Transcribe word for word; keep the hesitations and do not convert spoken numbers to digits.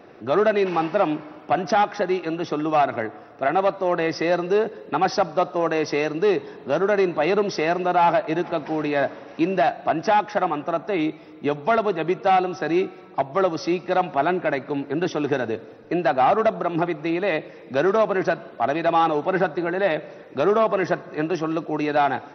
கருடனின் மந்திரம் பஞ்சாட்சரி என்று சொல்லுவார்கள். பிரணவத்தோடே சேர்ந்து நமசப்தத்தோடே சேர்ந்து கருடனின் பெயரும் சேர்ந்ததாக இருக்கக்கூடிய இந்த பஞ்சாட்சர மந்திரத்தை எவ்வளவு ஜபித்தாலும் சரி அவ்வளவு சீக்கிரம் பலன் கிடைக்கும் என்று சொல்கிறது. இந்த காருட பிரம்ம வித்தியிலே கருடோபனிஷத் பலவிதமான உபனிஷத்துகளிலே கருடோபனிஷத் என்று சொல்லக்கூடியதான